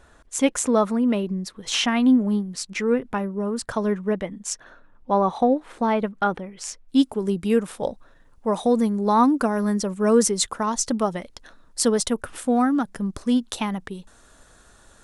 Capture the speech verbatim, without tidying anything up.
Six lovely maidens with shining wings drew it by rose-colored ribbons, while a whole flight of others, equally beautiful, were holding long garlands of roses crossed above it, so as to form a complete canopy.